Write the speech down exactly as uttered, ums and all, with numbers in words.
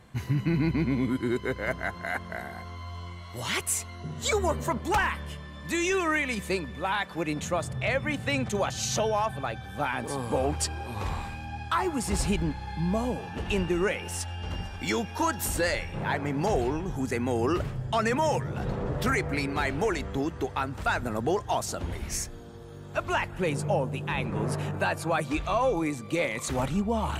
What? You work for Black! Do you really think Black would entrust everything to a show-off like Vance Bolt? I was his hidden mole in the race. You could say I'm a mole who's a mole on a mole, tripling my molitude to unfathomable awesomeness. Black plays all the angles. That's why he always gets what he wants.